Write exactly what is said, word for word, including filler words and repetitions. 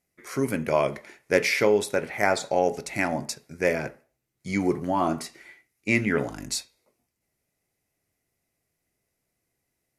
proven dog that shows that it has all the talent that you would want in your lines.